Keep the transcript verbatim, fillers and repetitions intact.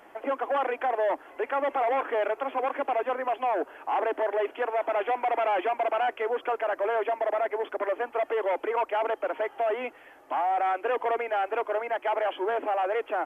Atención que juega Ricardo, Ricardo para Borges, retrasa Borges para Jordi Masnou, abre por la izquierda para Joan Barberá, Joan Barberá que busca el caracoleo, Joan Barberá que busca por el centro a Priego, Priego que abre perfecto ahí para Andreu Coromina, Andreu Coromina que abre a su vez a la derecha